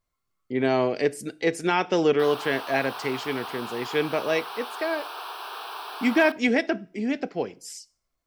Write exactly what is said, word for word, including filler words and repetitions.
You know, it's it's not the literal tra adaptation or translation, but, like, it's got you got you hit the you hit the points.